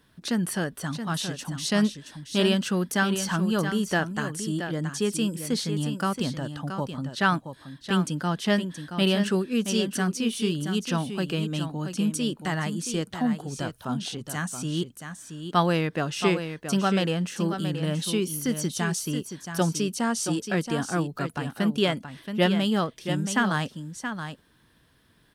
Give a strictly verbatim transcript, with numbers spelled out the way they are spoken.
政策将化石重生，美联储将强有力的打击仍接近四十年高点的通货膨胀，并警告称，美联储预计将继续以一种会给美国经济带来一些痛苦的方式加息。鲍威尔表示，尽管美联储已连续四次加息，总计加息 二点二五个百分点，仍没有停下来。